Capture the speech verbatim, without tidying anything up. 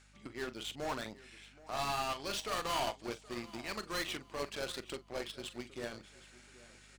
you here this morning. Uh, let's start off with the, the immigration protest that took place this weekend.